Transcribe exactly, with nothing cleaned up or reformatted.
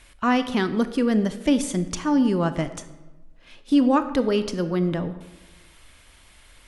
I can't look you in the face and tell you of it." He walked away to the window.